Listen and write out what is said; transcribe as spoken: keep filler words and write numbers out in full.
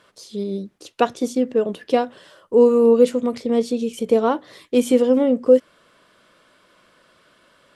qui qui participent, en tout cas, au réchauffement climatique et cetera et c'est vraiment une cause